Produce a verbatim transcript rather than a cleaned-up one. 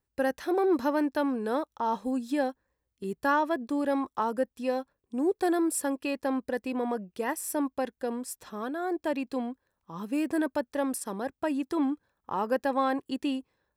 प्रथमं भवन्तं न आहूय एतावत् दूरम् आगत्य नूतनं सङ्केतं प्रति मम ग्यास्-सम्पर्कं स्थानान्तरितुम् आवेदनपत्रं समर्पयितुम् आगतवान् इति